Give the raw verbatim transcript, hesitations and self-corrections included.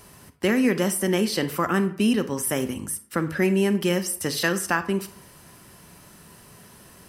They're your destination for unbeatable savings, from premium gifts to show-stopping